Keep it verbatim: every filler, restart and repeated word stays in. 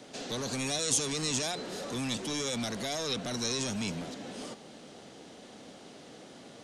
Por lo general eso viene ya con un estudio de mercado de parte de ellas mismas.